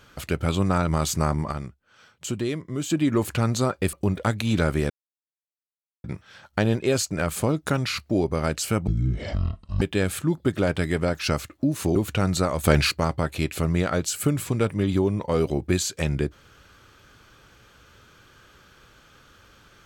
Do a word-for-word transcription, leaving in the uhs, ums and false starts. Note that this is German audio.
der Personalmaßnahmen an. Zudem müsse die Lufthansa eff- und agiler werden. Einen ersten Erfolg kann Spohr bereits verbuchen. Mit der Flugbegleitergewerkschaft U F O Lufthansa auf ein Sparpaket von mehr als fünfhundert Millionen Euro bis Ende